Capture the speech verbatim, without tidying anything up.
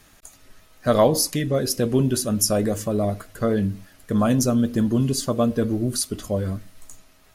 Herausgeber ist der Bundesanzeiger Verlag, Köln, gemeinsam mit dem Bundesverband der Berufsbetreuer.